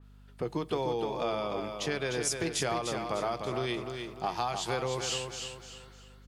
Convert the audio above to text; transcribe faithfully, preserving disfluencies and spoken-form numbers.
făcut o uh, cerere specială împăratului Ahasveros